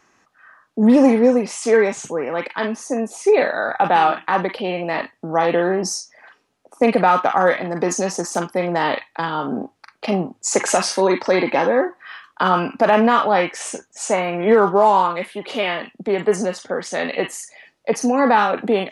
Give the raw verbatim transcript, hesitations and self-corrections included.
really, really seriously. Like, I'm sincere about advocating that writers think about the art and the business as something that um, can successfully play together. Um, but I'm not like s- saying you're wrong if you can't be a business person. It's it's more about being